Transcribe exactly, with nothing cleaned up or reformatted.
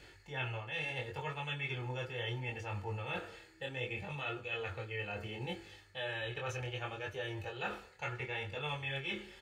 තියන්න ඕනේ. එතකොට තමයි මේකේ ලුණු ගතිය අයින් වෙන්නේ සම්පූර්ණයෙන්ම. දැන් මේක නිකන් මාළු කැල්ලක් වගේ වෙලා තියෙන්නේ. ඊට පස්සේ මේකේ හැම ගතිය අයින් කළා, කඩු ටික අයින් කළා. මම මේ වගේ